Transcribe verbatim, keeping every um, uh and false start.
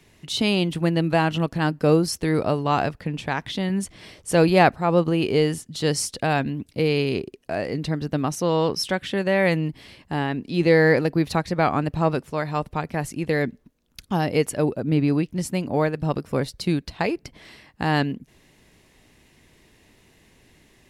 change when the vaginal canal goes through a lot of contractions. So yeah, it probably is just um, a uh, in terms of the muscle structure there, and um, either like we've talked about on the Pelvic Floor Health podcast, either uh, it's a, maybe a weakness thing or the pelvic floor is too tight. Um,